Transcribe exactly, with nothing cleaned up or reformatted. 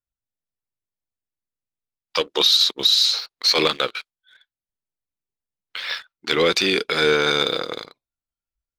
طب بُص، بُص، صَلّ على النبي. دلوقتي آآ